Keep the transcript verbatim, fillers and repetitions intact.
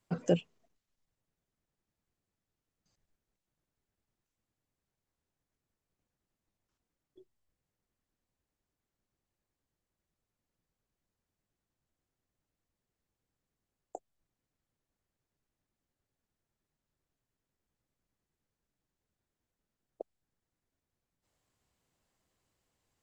اكتر.